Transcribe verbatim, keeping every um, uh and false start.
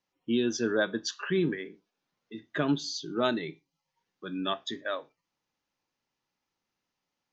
Hears a rabbit screaming. It comes running, but not to help.